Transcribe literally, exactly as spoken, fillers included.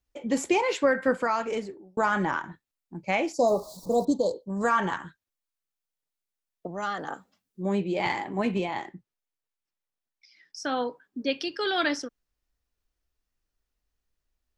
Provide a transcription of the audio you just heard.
The Spanish word for frog is rana. Okay, so repite, rana. Rana. Muy bien, muy bien. So, ¿de qué color es?